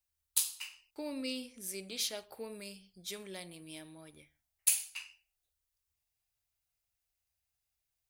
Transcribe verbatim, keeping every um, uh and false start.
Kumi zidisha kumi, jumla ni mia moja.